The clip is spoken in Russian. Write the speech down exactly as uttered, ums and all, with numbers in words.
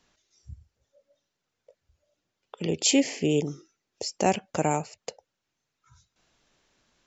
включи фильм старкрафт